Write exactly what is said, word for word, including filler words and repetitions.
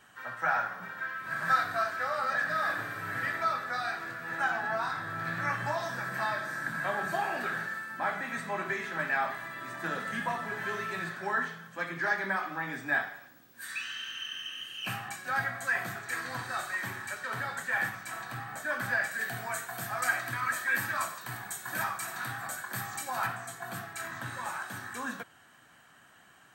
I'm proud of you. Come on, Coach, go on, let's go. Keep up, Coach. You're not a rock. You're a boulder, Coach. I'm a boulder. My biggest motivation right now is to keep up with Billy in his Porsche so I can drag him out and wring his neck. Drag him, please. Let's get warmed up, baby. Let's go, jumper jacks. Jump jacks, baby boy. All right, now we're just going to jump. Jump. Squats. Squats. Billy's